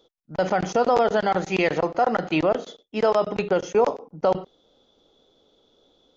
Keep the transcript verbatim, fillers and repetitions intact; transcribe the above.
Defensor de les energies alternatives i de l'aplicació del